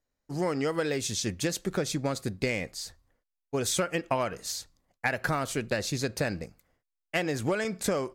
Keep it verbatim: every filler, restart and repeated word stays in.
ruin your relationship just because she wants to dance with a certain artist at a concert that she's attending and is willing to